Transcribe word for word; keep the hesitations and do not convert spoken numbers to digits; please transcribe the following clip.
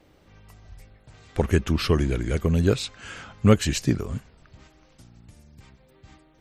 Porque tu solidaridad con ellas no ha existido, ¿eh?